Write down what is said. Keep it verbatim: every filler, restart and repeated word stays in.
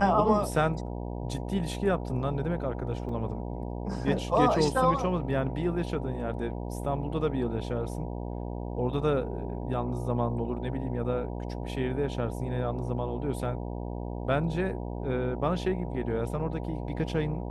Ha, Oğlum ama sen ciddi ilişki yaptın lan. Ne demek arkadaş bulamadım? Geç Aa, geç işte olsun hiç ama olmadı. Yani bir yıl yaşadığın yerde İstanbul'da da bir yıl yaşarsın. Orada da e, yalnız zamanın olur ne bileyim ya da küçük bir şehirde yaşarsın yine yalnız zaman oluyor. Sen bence e, bana şey gibi geliyor ya sen oradaki ilk birkaç ayın